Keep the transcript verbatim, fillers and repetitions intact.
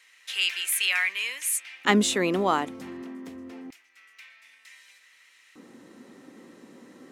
K V C R News. I'm Shireen Awad.